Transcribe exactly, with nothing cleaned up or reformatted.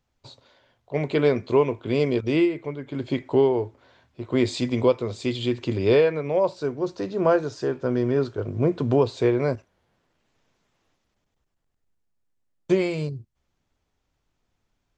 como que ele entrou no crime ali, quando que ele ficou reconhecido em Gotham City do jeito que ele é, né? Nossa, eu gostei demais da série também mesmo, cara. Muito boa série, né? Sim.